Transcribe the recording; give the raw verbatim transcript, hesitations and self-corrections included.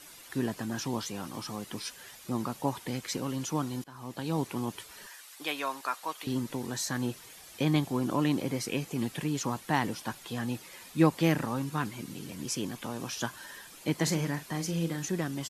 Kyllä tämä suosionosoitus, jonka kohteeksi olin Suonnin taholta joutunut, ja jonka kotiin tullessani, ennen kuin olin edes ehtinyt riisua päällystakkiani, jo kerroin vanhemmilleni siinä toivossa, että se herättäisi heidän sydämestään